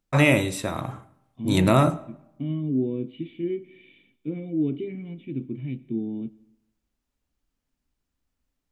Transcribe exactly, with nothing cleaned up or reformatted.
练一下。你哦，呢？嗯，我其实，嗯，我健身房去的不太多，